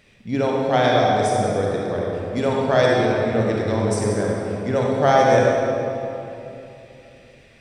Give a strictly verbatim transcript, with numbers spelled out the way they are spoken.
You don't cry about missing a birthday party. You don't cry that you don't get to go home and see your family. You don't cry that